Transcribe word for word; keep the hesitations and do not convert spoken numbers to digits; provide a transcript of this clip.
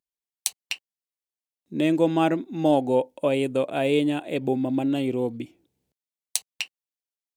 Nengo mar mogo oidho ahinya e boma ma Nairobi